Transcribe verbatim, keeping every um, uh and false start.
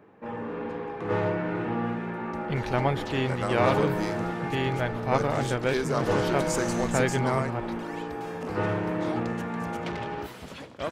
In Klammern stehen die Jahre, in denen ein Fahrer an der Weltmeisterschaft teilgenommen hat.